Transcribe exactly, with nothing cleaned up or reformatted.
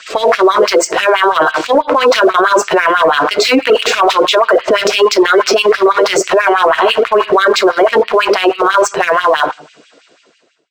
four kilometers per hour, four point zero miles per hour, two feet travel jog at thirteen to nineteen kilometers per hour, eight point one to eleven point eight miles per hour.